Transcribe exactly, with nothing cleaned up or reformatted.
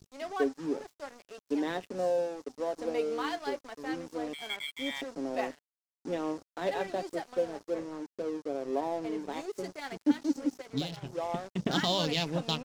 You know what? I want to start an A T M. The national, the Broadway. To make my life, my family's life, and our future better. You know, I, I've got this thing of putting on shows that are long and lasting. If you sit down and consciously say to like, we are, oh, yeah, we'll talk